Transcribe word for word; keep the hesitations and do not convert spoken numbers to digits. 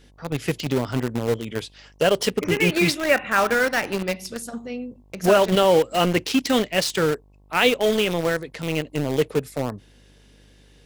probably fifty to one hundred milliliters. That'll typically Isn't it increase... usually a powder that you mix with something? Exogenous? Well, no. Um, the ketone ester, I only am aware of it coming in, in a liquid form.